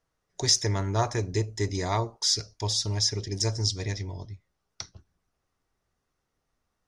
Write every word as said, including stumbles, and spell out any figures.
Queste mandate, dette di aux, possono essere utilizzate in svariati modi.